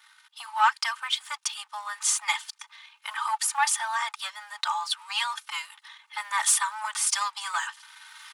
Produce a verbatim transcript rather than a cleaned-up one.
He walked over to the table and sniffed, in hopes Marcella had given the dolls real food and that some would still be left.